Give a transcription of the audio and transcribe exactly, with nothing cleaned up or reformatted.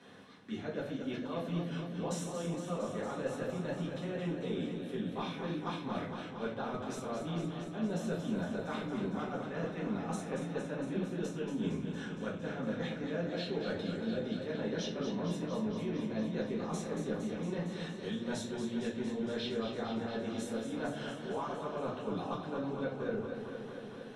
بهدف إيقاف والسيطرة على سفينة كارين إيه في البحر الأحمر. وادعت إسرائيل أن السفينة تحمل معدات عسكرية للفلسطينيين، واتهم الاحتلال الشوكي الذي كان يشمل منصب مدير المالية العسكرية في حينه بالمسؤولية المباشرة عن هذه السفينة، واعتبرته العقل المدبر